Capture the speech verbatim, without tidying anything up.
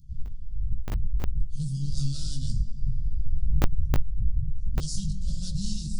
حفظ أمانة وصدق حديث